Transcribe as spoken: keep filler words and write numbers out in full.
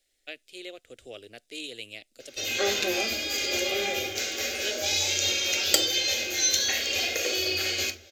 ที่เรียกว่าถั่วๆหรือนัตตี้อะไรเงี้ยก็จะเป็น